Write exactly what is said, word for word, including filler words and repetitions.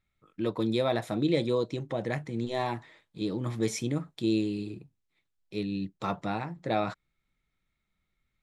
lo conlleva la familia. Yo tiempo atrás tenía eh, unos vecinos que el papá trabajaba